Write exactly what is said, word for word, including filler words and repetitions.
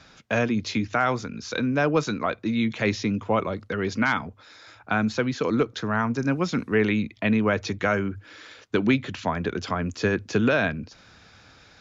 early two thousands, and there wasn't like the U K scene quite like there is now. Um, so we sort of looked around, and there wasn't really anywhere to go that we could find at the time to to learn.